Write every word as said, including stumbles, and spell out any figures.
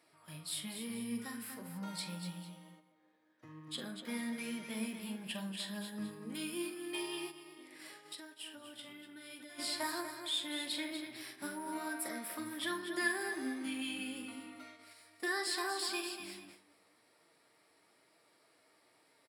委屈的父亲，这便利被拼装成秘密，这雏菊美得像诗句，而我在风中等你的消息。